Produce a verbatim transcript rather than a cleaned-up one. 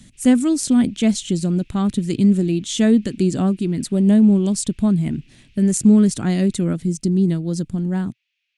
Several slight gestures on the part of the invalid showed that these arguments were no more lost upon him than the smallest iota of his demeanour was upon Ralph.